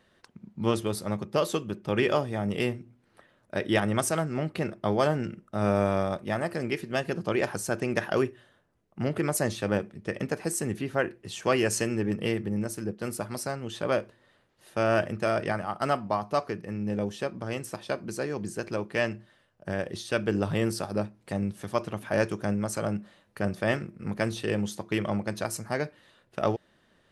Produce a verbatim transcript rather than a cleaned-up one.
بص بص انا كنت اقصد بالطريقه يعني ايه. آه، يعني مثلا ممكن اولا آه يعني انا كان جه في دماغي كده طريقه حاسها تنجح قوي. ممكن مثلا الشباب، انت انت تحس ان في فرق شويه سن بين ايه، بين الناس اللي بتنصح مثلا والشباب. فانت يعني انا بعتقد ان لو شاب هينصح شاب زيه، بالذات لو كان آه، الشاب اللي هينصح ده كان في فتره في حياته كان مثلا كان فاهم ما كانش مستقيم او ما كانش احسن حاجه.